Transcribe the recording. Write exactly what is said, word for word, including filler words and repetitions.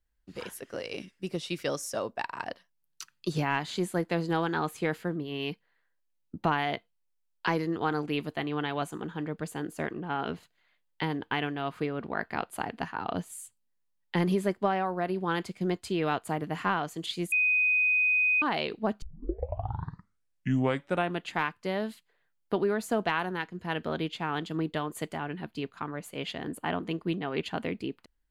basically, because she feels so bad. Yeah, she's like, there's no one else here for me, but I didn't want to leave with anyone I wasn't one hundred percent certain of, and I don't know if we would work outside the house. And he's like, well, I already wanted to commit to you outside of the house. And she's, hi, what? You like that I'm attractive? But we were so bad in that compatibility challenge, and we don't sit down and have deep conversations. I don't think we know each other deep.